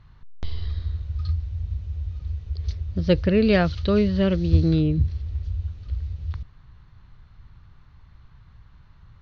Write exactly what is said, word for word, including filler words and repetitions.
Закрыли авто из Армении.